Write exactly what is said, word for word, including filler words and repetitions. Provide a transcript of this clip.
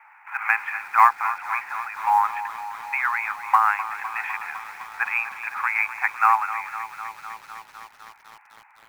The mentioned DARPA's recently launched Theory of Mind initiative that aims to create technologies